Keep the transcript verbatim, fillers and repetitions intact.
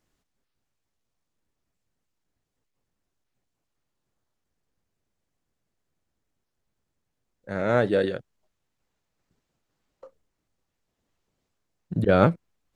Ah, ya, ya. Ya.